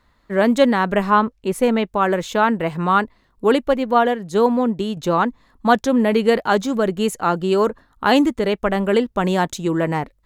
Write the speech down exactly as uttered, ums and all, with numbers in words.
Ranjan Abraham, இசையமைப்பாளர் Shawn Rahman, ஒளிப்பதிவாளர் ஜோமோன் டி.ஜான் மற்றும் நடிகர் அஜு வர்கீஸ் ஆகியோர் ஐந்து திரைப்படங்களில் பணியாற்றியுள்ளனர்.